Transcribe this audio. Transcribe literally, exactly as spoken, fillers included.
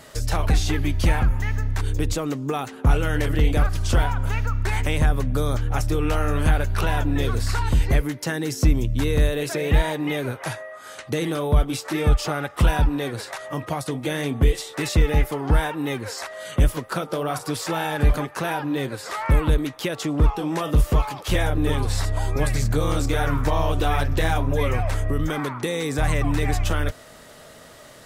Talking shit be cap. Bitch on the block, I learned everything out the trap. Ain't have a gun, I still learn how to clap niggas. Every time they see me, yeah, they say that nigga. uh, They know I be still trying to clap niggas. I'm Postal Gang, bitch, this shit ain't for rap niggas. And for cutthroat, I still slide and come clap niggas. Don't let me catch you with the motherfucking cap niggas. Once these guns got involved, I dab with them. Remember days I had niggas trying to